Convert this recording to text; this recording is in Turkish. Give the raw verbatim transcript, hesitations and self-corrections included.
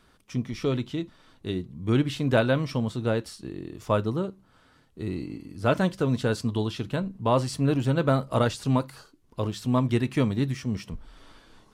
Çünkü şöyle ki e, böyle bir şeyin derlenmiş olması gayet e, faydalı. E, zaten kitabın içerisinde dolaşırken bazı isimler üzerine ben araştırmak, araştırmam gerekiyor mu diye düşünmüştüm.